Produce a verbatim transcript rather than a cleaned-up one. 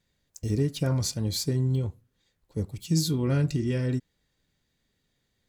Era ekyamusanyusa ennyo kwe kukizuula nti lyali